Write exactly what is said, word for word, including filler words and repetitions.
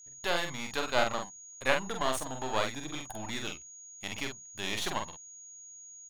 തെറ്റായ മീറ്റർ കാരണം രണ്ട് മാസം മുമ്പ് വൈദ്യുതി ബിൽ കൂടിയതിൽ എനിക്ക് ദേഷ്യം വന്നു.